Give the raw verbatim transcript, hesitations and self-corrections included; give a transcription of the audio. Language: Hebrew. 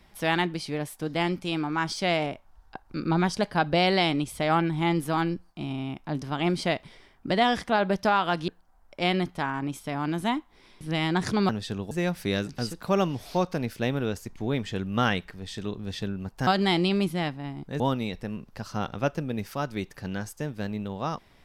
מצוינת בשביל הסטודנטים, ממש, ממש לקבל ניסיון hands-on על דברים שבדרך כלל בתואר רגיל אין את הניסיון הזה. ואנחנו... זה יופי, אז, אז כל המוחות הנפלאים האלה והסיפורים של מייק ושל, ושל מתן... מאוד נהנים מזה ו... רוני, אתם ככה עבדתם בנפרד והתכנסתם, ואני נורא